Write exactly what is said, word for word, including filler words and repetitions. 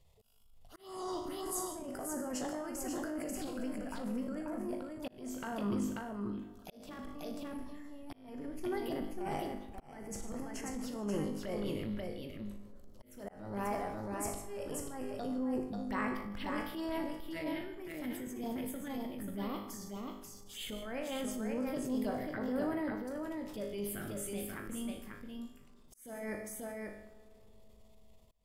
Oh my gosh, I like such a good thing. I really love it. It is um is um a cap a cap. Maybe we can like get a pet. Like this probably like trying to kill me, but you know, but you know, it's whatever, right? Whatever, right? It's like a little backpack here. Fences again. It's like that. That sure is. Look at me go. I really wanna. I really wanna get this um snake happening. So so.